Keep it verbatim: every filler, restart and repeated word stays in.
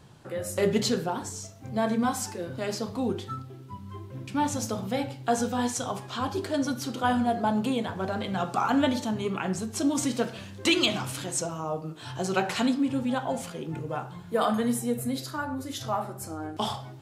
Äh, bitte was? Na, die Maske. Ja, ist doch gut. Schmeiß das doch weg. Also weißt du, auf Party können sie zu dreihundert Mann gehen, aber dann in der Bahn, wenn ich dann neben einem sitze, muss ich das Ding in der Fresse haben. Also da kann ich mich nur wieder aufregen drüber. Ja, und wenn ich sie jetzt nicht trage, muss ich Strafe zahlen. Och.